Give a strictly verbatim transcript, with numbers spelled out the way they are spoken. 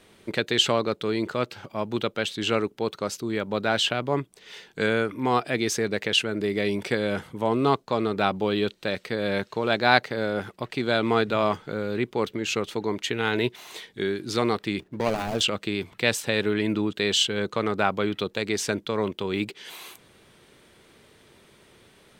és hallgatóinkat a Budapesti Zsaruk Podcast újabb adásában. Ma egész érdekes vendégeink vannak, Kanadából jöttek kollégák, akivel majd a riport műsort fogom csinálni. Zanati Balázs, aki Keszthelyről indult és Kanadába jutott egészen Torontóig.